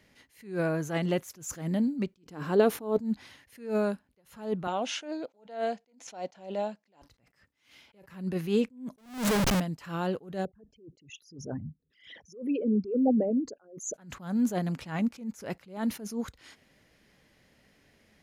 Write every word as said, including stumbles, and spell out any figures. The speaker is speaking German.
Für sein letztes Rennen mit Dieter Hallervorden, für der Fall Barschel oder den Zweiteiler Gladbeck. Er kann bewegen, ohne sentimental oder pathetisch zu sein. So wie in dem Moment, als Antoine seinem Kleinkind zu erklären versucht,